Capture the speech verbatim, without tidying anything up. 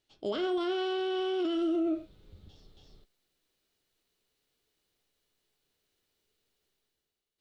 La la.